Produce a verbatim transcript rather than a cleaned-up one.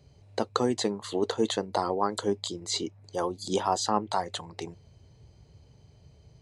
特區政府推進大灣區建設有以下三大重點